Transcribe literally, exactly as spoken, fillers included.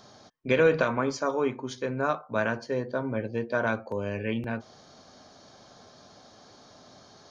Gero eta maizago ikusten da baratzeetan berdetarako erreindako arrastoak.